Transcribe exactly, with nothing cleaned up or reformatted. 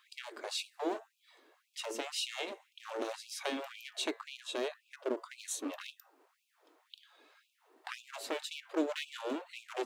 기억하시고 재생 시 연락 사용을 체크 유지하도록 하겠습니다. 요술적인 프로그램용